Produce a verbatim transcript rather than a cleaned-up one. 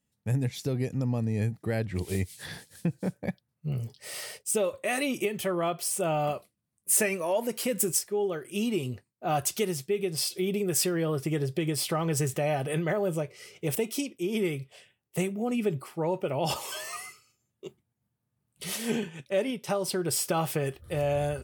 then they're still getting the money gradually. So Eddie interrupts, uh, saying all the kids at school are eating uh, to get as big as eating the cereal to get as big as strong as his dad. And Marilyn's like, if they keep eating, they won't even grow up at all. Eddie tells her to stuff it, and